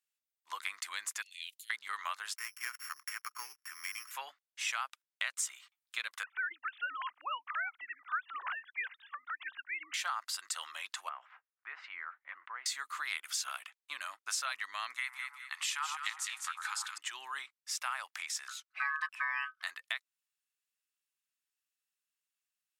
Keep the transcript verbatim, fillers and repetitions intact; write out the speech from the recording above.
Looking to instantly upgrade your Mother's Day gift from typical to meaningful? Shop Etsy. Get up to thirty percent off well-crafted and personalized gifts from participating shops until May twelfth. This year, embrace your creative side. You know, the side your mom gave you. And shop Etsy for custom jewelry, style pieces, and ex-